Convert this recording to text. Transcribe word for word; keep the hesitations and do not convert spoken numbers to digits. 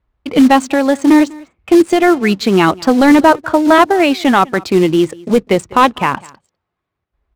Investor listeners, consider reaching out to learn about collaboration opportunities with this podcast.